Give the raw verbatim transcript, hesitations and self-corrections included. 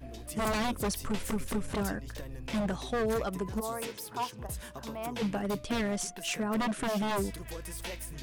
The night was poof-poof-poof dark, and the whole of the glorious prospect commanded by the terrace shrouded from view.